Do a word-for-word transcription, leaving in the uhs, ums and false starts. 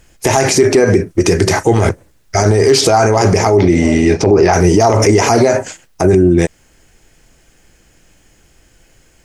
في حاجات كتير كده بت- بت- بتحكمها. يعني قشطه، يعني واحد بيحاول يطلع، يعني يعرف اي حاجه عن